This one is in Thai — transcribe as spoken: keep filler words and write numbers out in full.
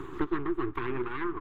ทุกคนต้องสนใจกันแล้ว